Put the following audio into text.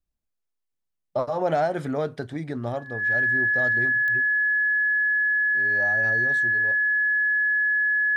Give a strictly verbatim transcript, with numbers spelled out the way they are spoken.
اه، ما انا عارف اللي هو التتويج النهارده ومش عارف ايه وبتاع، تلاقيهم إيه، هيهيصوا دلوقتي.